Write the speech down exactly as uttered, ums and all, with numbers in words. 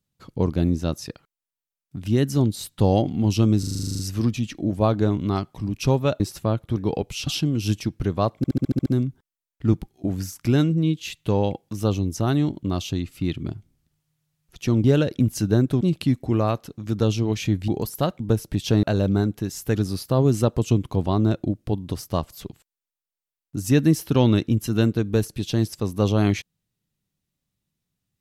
organizacjach. Wiedząc to, możemy zwrócić uwagę na kluczowe państwa, którego o naszym życiu prywatnym lub uwzględnić to w zarządzaniu naszej firmy. W ciągu wiele incydentów kilku lat wydarzyło się wielu ostatnich bezpieczeństw elementy z tego zostały zapoczątkowane u poddostawców. Z jednej strony incydenty bezpieczeństwa zdarzają się